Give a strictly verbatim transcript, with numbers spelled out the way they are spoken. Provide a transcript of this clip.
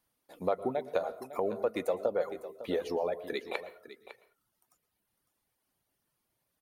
Va connectat a un petit altaveu piezoelèctric.